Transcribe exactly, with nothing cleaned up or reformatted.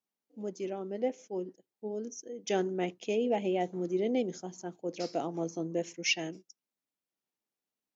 مدیر عامل فولز جان مکی و هیئت مدیره نمیخواستن خود را به آمازون بفروشند.